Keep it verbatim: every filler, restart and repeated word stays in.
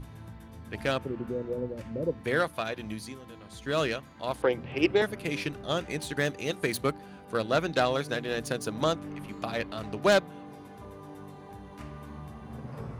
The company began rolling out Meta Verified in New Zealand and Australia, offering paid verification on Instagram and Facebook for eleven dollars and ninety-nine cents a month if you buy it on the web.